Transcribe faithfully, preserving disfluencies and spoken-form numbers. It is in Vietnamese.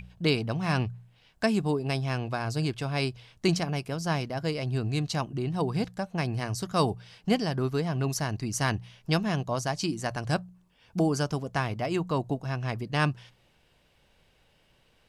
để đóng hàng. Các hiệp hội ngành hàng và doanh nghiệp cho hay, tình trạng này kéo dài đã gây ảnh hưởng nghiêm trọng đến hầu hết các ngành hàng xuất khẩu, nhất là đối với hàng nông sản, thủy sản, nhóm hàng có giá trị gia tăng thấp. Bộ Giao thông Vận tải đã yêu cầu Cục Hàng hải Việt Nam